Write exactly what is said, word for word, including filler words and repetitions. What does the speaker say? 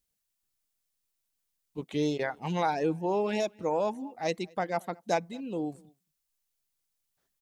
Porque, ah, vamos lá, eu vou, reprovo, aí tem que pagar a faculdade de novo.